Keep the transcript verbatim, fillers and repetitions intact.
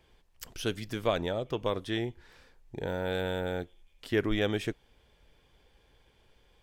przewidywania, to bardziej e, kierujemy się